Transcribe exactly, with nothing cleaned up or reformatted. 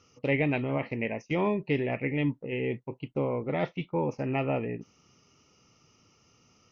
traigan a nueva generación, que le arreglen eh, poquito gráfico, o sea, nada de